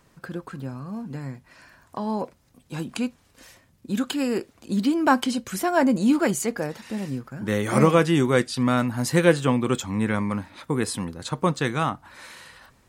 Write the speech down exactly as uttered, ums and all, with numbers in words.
그렇군요. 네. 어, 야, 이게 이렇게 일 인 마켓이 부상하는 이유가 있을까요? 특별한 이유가? 네, 여러 가지 이유가 있지만 한 세 가지 정도로 정리를 한번 해보겠습니다. 첫 번째가